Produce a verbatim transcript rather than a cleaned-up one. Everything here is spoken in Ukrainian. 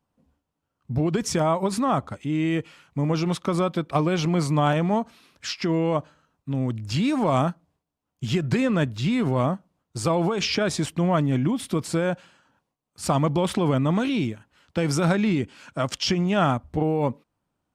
Буде ця ознака. І ми можемо сказати, але ж ми знаємо, що ну, діва, єдина діва за увесь час існування людства – це саме благословенна Марія. Та й взагалі вчення про